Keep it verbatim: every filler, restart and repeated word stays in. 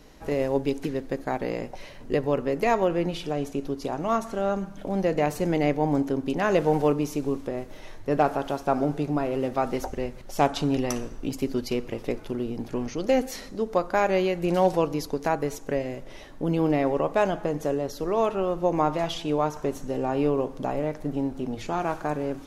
Obiective pe care le vor vedea, vor veni și la instituția noastră, unde de asemenea îi vom întâmpina, le vom vorbi sigur pe, de data aceasta un pic mai elevat despre sarcinile instituției prefectului într-un județ, după care din nou vor discuta despre Uniunea Europeană pe înțelesul lor. Vom avea și oaspeți de la Europe Direct din Timișoara care